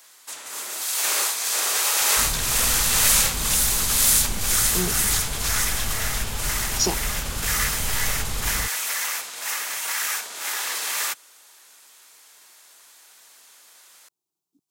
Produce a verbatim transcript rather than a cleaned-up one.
Mm. Sì.